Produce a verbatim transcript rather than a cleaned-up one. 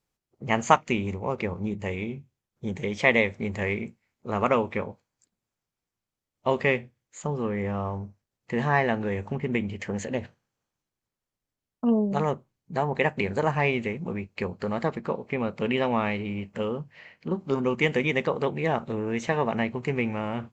Nhan sắc thì đúng là, kiểu, nhìn thấy nhìn thấy trai đẹp, nhìn thấy là bắt đầu, kiểu, ok. Xong rồi, ờ, thứ hai là người ở cung Thiên Bình thì thường sẽ đẹp. Đó Ừ. là đó là một cái đặc điểm rất là hay đấy, bởi vì, kiểu, tớ nói thật với cậu khi mà tớ đi ra ngoài thì tớ lúc đầu đầu tiên tớ nhìn thấy cậu tớ cũng nghĩ là, ừ, chắc là bạn này cung Thiên Bình mà.